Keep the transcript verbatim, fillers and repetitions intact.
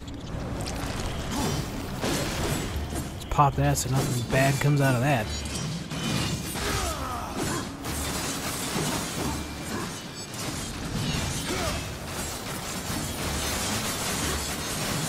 Let's pop that so nothing bad comes out of that.